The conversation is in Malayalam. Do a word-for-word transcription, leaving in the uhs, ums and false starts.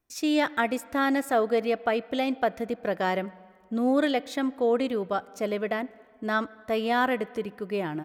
ദേശീയ അടിസ്ഥാന സൗകര്യ പൈപ്പ്ലൈൻ പദ്ധതി പ്രകാരം നൂറ് ലക്ഷം കോടി രൂപ ചെലവിടാൻ നാം തയ്യാറെടുത്തിരിക്കുകയാണ്.